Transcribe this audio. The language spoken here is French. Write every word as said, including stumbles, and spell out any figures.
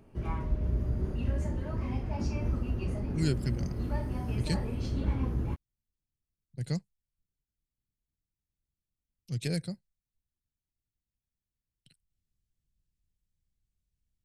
Oui, après, bah... Ok. D'accord. Ok, d'accord.